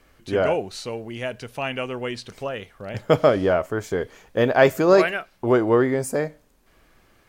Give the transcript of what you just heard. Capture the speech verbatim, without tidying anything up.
to yeah. go. So we had to find other ways to play, right? Yeah, for sure. And I feel like, wait, what were you going to say?